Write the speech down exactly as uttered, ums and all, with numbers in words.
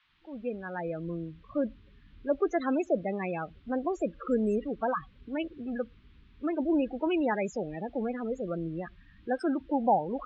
กูเย็นอะไรอ่ะมึงคือแล้วกูจะทำให้เสร็จยังไงอ่ะมันต้องเสร็จคืนนี้ถูกปะล่ะไม่ไม่กับพรุ่งนี้กูก็ไม่มีอะไรส่งไงถ้ากูไม่ทำให้เสร็จวันนี้อ่ะแล้วคือลูกกูบอกลูก